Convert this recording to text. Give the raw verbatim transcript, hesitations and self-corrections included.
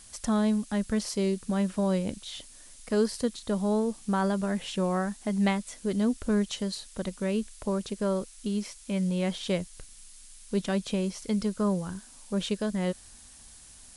This time I pursued my voyage, coasted the whole Malabar shore, had met with no purchase but a great Portugal East India ship, which I chased into Goa, where she got out.